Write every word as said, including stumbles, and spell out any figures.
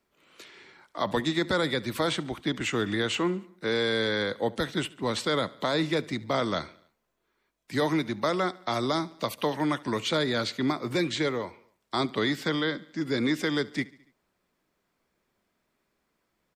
Από εκεί και πέρα για τη φάση που χτύπησε ο Ελίασον, ε, ο παίκτης του Αστέρα πάει για την μπάλα, διώχνει την μπάλα, αλλά ταυτόχρονα κλωτσάει άσχημα. Δεν ξέρω αν το ήθελε, τι δεν ήθελε, τι